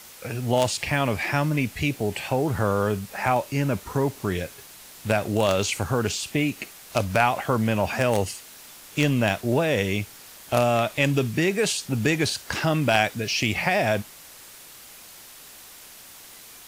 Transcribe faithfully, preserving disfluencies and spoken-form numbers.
lost count of how many people told her how inappropriate that was for her to speak about her mental health in that way. Uh, and the biggest, the biggest comeback that she had